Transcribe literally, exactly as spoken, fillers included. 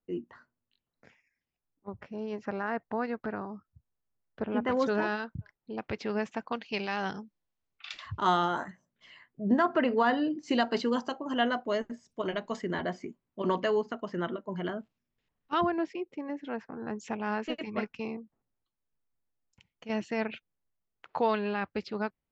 Edita. Ok, ensalada de pollo, pero, pero ¿Sí la te gusta? pechuga, la pechuga está congelada. Ah, no, pero igual si la pechuga está congelada la puedes poner a cocinar así. ¿O no te gusta cocinarla congelada? Ah, bueno, sí, tienes razón. La ensalada se Sí, tiene porque que, que hacer con la pechuga